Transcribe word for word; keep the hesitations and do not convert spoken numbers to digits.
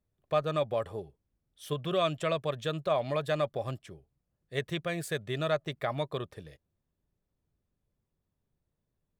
ଉତ୍ପାଦନ ବଢ଼ୁ, ସୁଦୂର ଅଞ୍ଚଳ ପର୍ଯ୍ୟନ୍ତ ଅମ୍ଳଜାନ ପହଞ୍ଚୁ, ଏଥିପାଇଁ ସେ ଦିନରାତି କାମ କରୁଥିଲେ ।